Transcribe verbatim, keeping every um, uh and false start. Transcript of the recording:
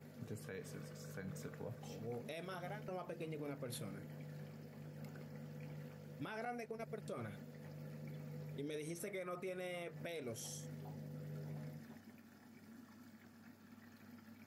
To say it's a censored watch. Oh, ¿es más grande o más pequeño que una persona? Más grande que una persona. Y me dijiste que no tiene pelos.